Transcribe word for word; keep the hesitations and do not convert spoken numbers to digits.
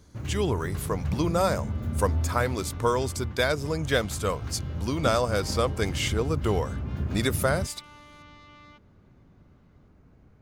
Jewelry from Blue Nile. From timeless pearls to dazzling gemstones, Blue Nile has something she'll adore. Need it fast?